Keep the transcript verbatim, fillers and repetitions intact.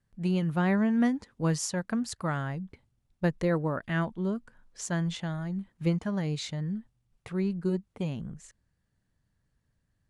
The environment was circumscribed, but there were outlook, sunshine, ventilation, three good things.